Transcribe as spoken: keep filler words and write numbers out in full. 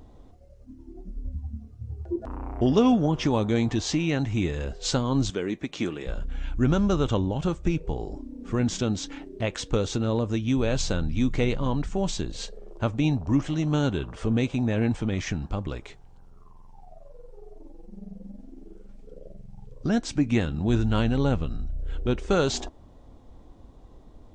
Although what you are going to see and hear sounds very peculiar, remember that a lot of people, for instance, ex-personnel of the U S and U K Armed Forces, have been brutally murdered for making their information public. Let's begin with nine eleven, but first,